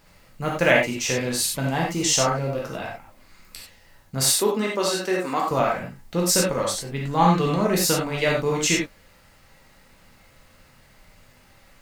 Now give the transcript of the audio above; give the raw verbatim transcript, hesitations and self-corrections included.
на третій через пенальті Шарля Леклера. Наступний позитив – Макларен. Тут все просто. Від Ландо Норріса ми якби очікували